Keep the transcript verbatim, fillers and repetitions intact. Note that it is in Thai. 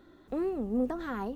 อืมมึงต้องหาย